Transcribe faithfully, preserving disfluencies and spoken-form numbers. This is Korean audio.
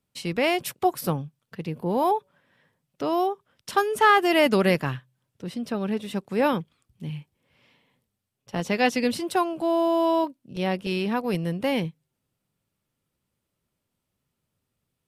십의 축복송 그리고 또 천사들의 노래가 또 신청을 해주셨고요. 네. 자, 제가 지금 신청곡 이야기하고 있는데